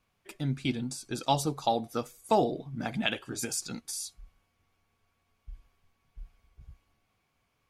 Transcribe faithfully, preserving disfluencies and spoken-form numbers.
Impedance is also called the full magnetic resistance.